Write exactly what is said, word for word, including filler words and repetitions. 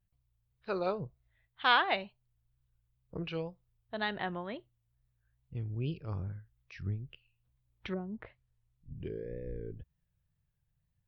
Hello. Hi. I'm Joel. And I'm Emily. And we are Drink Drunk Dead.